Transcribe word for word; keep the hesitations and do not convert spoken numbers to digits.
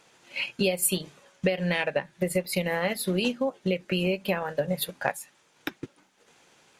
Y así, Bernarda, decepcionada de su hijo, le pide que abandone su casa.